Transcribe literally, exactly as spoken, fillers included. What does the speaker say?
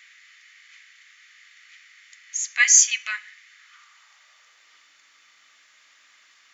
Спасибо.